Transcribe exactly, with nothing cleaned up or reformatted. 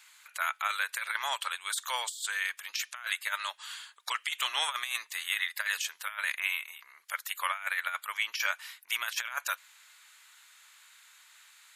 al terremoto, alle due scosse principali che hanno colpito nuovamente ieri l'Italia centrale e in particolare la provincia di Macerata.